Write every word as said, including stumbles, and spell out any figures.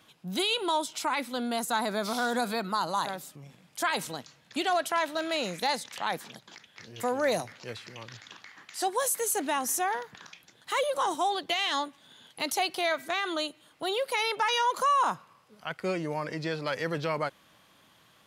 The most trifling mess I have ever heard of in my life. Trust me. Trifling. You know what trifling means? That's trifling. Yes, For real. Yes, Your Honor. So what's this about, sir? How you gonna hold it down and take care of family when you can't even buy your own car? I could, Your Honor. It's just like every job I...